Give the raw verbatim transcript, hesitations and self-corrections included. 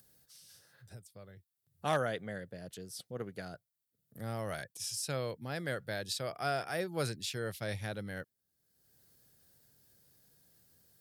That's funny. All right, merit badges. What do we got? All right. So my merit badge. So uh, I wasn't sure if I had a merit